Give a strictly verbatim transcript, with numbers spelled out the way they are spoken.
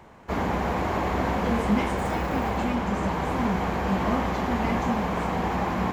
It is necessary for the train to stop suddenly in order to prevent delays.